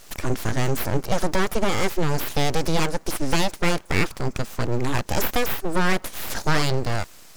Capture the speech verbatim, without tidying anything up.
Konferenz und ihre dortige Eröffnungsrede, die ja wirklich weltweit Beachtung gefunden hat, ist das Wort Freunde.